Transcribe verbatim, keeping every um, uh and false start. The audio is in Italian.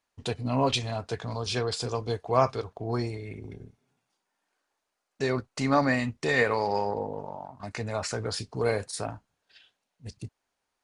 tecnologici nella tecnologia, queste robe qua, per cui e ultimamente ero anche nella cybersicurezza. E ti